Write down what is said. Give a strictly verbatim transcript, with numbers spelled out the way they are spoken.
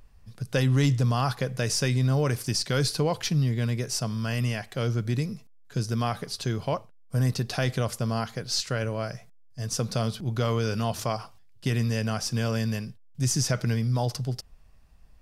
but they read the market. They say, you know what, if this goes to auction, you're going to get some maniac overbidding because the market's too hot. We need to take it off the market straight away. And sometimes we'll go with an offer, get in there nice and early, and then this has happened to me multiple times.